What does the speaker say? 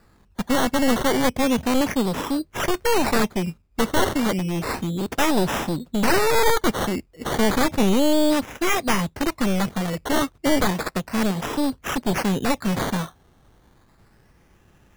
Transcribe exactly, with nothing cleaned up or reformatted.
akwai abin da zai iya taimaka masa da shi sai kawai Zakari ya fasa haɗe shi ya ƙaune shi bayan lokaci sai Zakari ya faɗa tarkon mafarauta inda suka kama shi suke son ɗaukar sa.